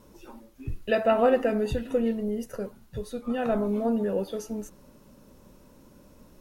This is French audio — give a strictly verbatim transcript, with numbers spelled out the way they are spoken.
La parole est à Monsieur le Premier ministre, pour soutenir l'amendement numéro soixante-cinq.